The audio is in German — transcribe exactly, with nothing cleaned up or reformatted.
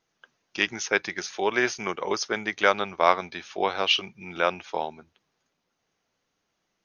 Gegenseitiges Vorlesen und Auswendiglernen waren die vorherrschenden Lernformen.